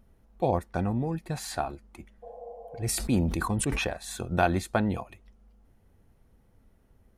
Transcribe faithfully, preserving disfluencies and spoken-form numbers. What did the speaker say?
Portano molti assalti, respinti con successo dagli spagnoli.